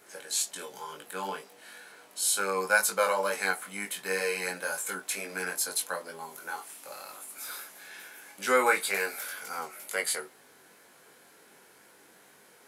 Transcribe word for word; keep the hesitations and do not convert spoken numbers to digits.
that is still ongoing. So that's about all I have for you today, and uh, thirteen minutes, that's probably long enough. Uh, enjoy what you can. Um, thanks, everybody.